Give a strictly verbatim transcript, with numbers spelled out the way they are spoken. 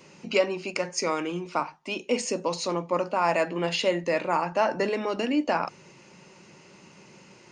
In pianificazione, infatti, esse possono portare ad una scelta errata delle modalità.